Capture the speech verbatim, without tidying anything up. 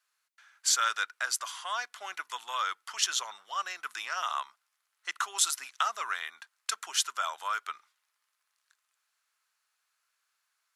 so that as the high point of the lobe pushes on one end of the arm, it causes the other end to push the valve open.